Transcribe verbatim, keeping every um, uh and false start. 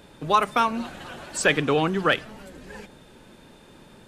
Water fountain, second door on your right.